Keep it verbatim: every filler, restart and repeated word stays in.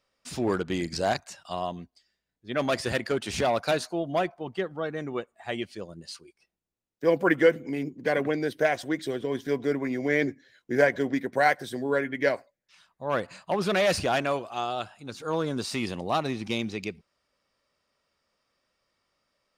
four to be exact. Um, you know, Mike's the head coach of Shallock High School. Mike, we'll get right into it. How you feeling this week? Feeling pretty good. I mean, we got to win this past week, so it's always feel good when you win. We've had a good week of practice, and we're ready to go. All right. I was going to ask you, I know, uh, you know, it's early in the season. A lot of these games, they get